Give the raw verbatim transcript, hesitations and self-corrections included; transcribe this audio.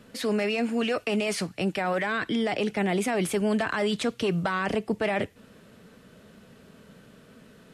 Sume bien, Julio, en eso, en que ahora la, el canal Isabel segunda ha dicho que va a recuperar